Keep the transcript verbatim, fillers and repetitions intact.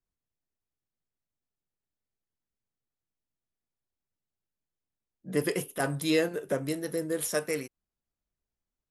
Dep- también, también depende del satélite.